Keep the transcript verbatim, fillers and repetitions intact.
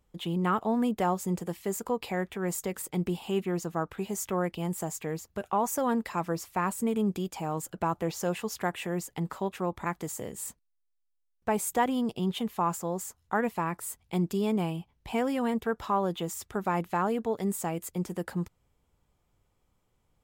not only delves into the physical characteristics and behaviors of our prehistoric ancestors but also uncovers fascinating details about their social structures and cultural practices. By studying ancient fossils, artifacts, and D N A, paleoanthropologists provide valuable insights into the complexity